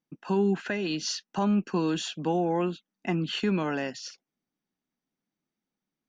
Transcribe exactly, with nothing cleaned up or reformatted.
Po-face, pompous, bored, and humorless.